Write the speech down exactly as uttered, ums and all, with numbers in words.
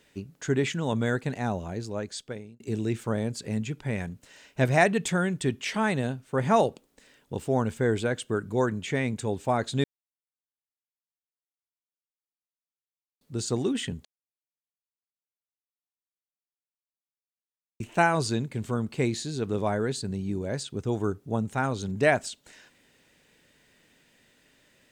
Traditional American allies like Spain, Italy, France, and Japan have had to turn to China for help. Well, foreign affairs expert Gordon Chang told Fox News the solution. one thousand confirmed cases of the virus in the U S with over one thousand deaths.